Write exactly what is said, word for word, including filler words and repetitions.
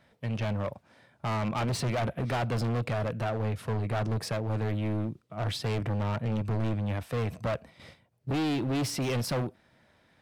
in general. Um, obviously, God, God doesn't look at it that way fully. God looks at whether you are saved or not, and you believe and you have faith. But we we see, and so